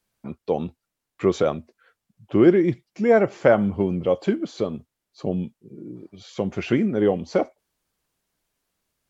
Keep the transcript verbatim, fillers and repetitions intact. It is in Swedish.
femton procent, då är det ytterligare femhundratusen som, som försvinner i omsättning.